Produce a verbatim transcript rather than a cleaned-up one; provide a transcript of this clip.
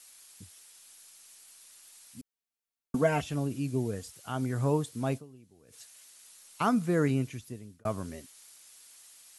Rationally Egoist. I'm your host, Michael Leibowitz. I'm very interested in government.